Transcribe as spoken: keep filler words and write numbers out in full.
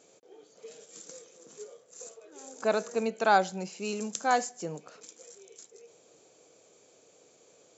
короткометражный фильм кастинг